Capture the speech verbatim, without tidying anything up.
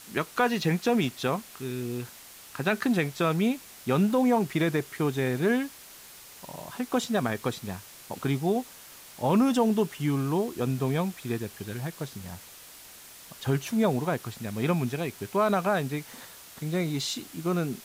몇 가지 쟁점이 있죠. 그 가장 큰 쟁점이 연동형 비례대표제를 어, 할 것이냐 말 것이냐, 어, 그리고 어느 정도 비율로 연동형 비례대표제를 할 것이냐, 절충형으로 갈 것이냐, 뭐 이런 문제가 있고요. 또 하나가 이제 굉장히 시, 이거는